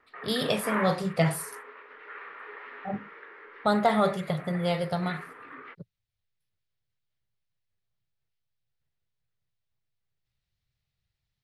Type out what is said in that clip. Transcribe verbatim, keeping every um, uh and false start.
Y es en gotitas. ¿Cuántas gotitas tendría que tomar?